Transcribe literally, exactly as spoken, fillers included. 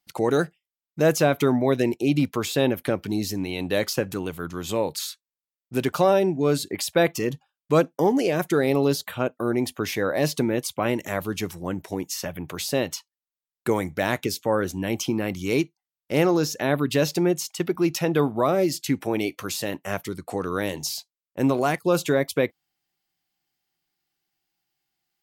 quarter. That's after more than eighty percent of companies in the index have delivered results. The decline was expected, but only after analysts cut earnings per share estimates by an average of one point seven percent. Going back as far as nineteen ninety-eight, analysts' average estimates typically tend to rise two point eight percent after the quarter ends, and the lackluster expectations